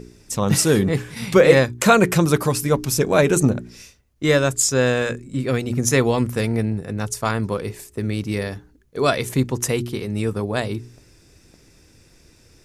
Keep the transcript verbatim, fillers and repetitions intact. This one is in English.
time soon. But yeah. It kind of comes across the opposite way, doesn't it? Yeah, that's. Uh, you, I mean, you can say one thing and, and that's fine, but if the media, well, if people take it in the other way,